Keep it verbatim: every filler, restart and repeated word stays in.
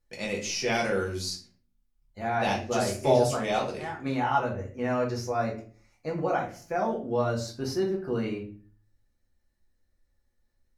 and it shatters yeah, that just like, false just reality. Like, got me out of it, you know, just like, and what I felt was specifically,